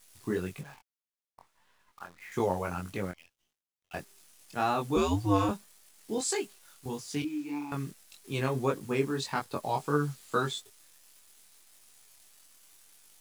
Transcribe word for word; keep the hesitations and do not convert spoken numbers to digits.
really good. I'm sure when I'm doing it. But uh, we'll uh, we'll see. We'll see. Um, you know what waivers have to offer first.